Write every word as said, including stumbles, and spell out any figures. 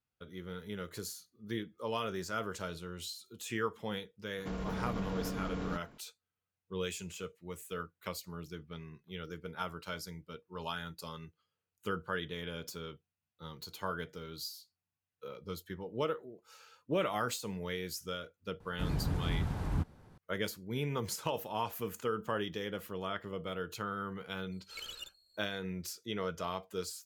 even, you know, because the a lot of these advertisers, to your point, they haven't always had a direct relationship with their customers. They've been, you know, they've been advertising, but reliant on third-party data to um, to target those uh, those people. What are, what are some ways that that brands might, I guess, wean themselves off of third-party data, for lack of a better term, and and you know, adopt this